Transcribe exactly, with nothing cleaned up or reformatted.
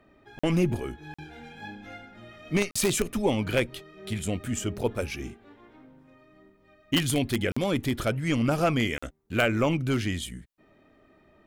en hébreu. Mais c'est surtout en grec qu'ils ont pu se propager. Ils ont également été traduits en araméen, la langue de Jésus.